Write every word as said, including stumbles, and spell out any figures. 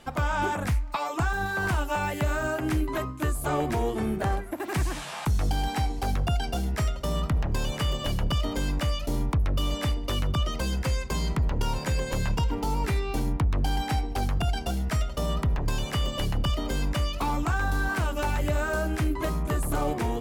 бар алағайын бітті сау болыңдар.